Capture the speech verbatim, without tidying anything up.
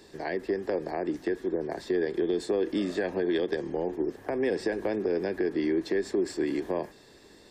哪一天到哪里接触了哪些人，有的时候印象会有点模糊，他没有相关的那个理由结束时以后。